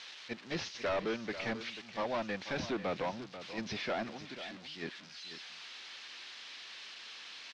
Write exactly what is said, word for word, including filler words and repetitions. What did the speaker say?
Mit Mistgabeln bekämpften Bauern den Fesselballon, den sie für ein Ungetüm hielten.